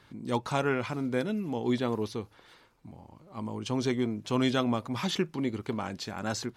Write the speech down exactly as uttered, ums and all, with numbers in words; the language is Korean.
역할을 하는 데는 뭐 의장으로서 뭐 아마 우리 정세균 전 의장만큼 하실 분이 그렇게 많지 않았을